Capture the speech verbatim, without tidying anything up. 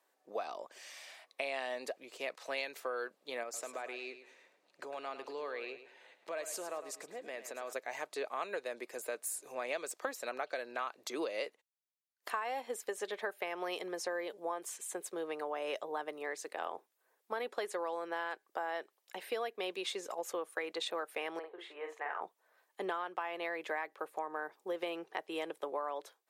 well. And you can't plan for, you know, somebody going on to glory. But I still had all these commitments, and I was like, I have to honor them because that's who I am as a person. I'm not going to not do it. Kaya has visited her family in Missouri once since moving away eleven years ago. Money plays a role in that, but I feel like maybe she's also afraid to show her family who she is now. A non-binary drag performer living at the end of the world.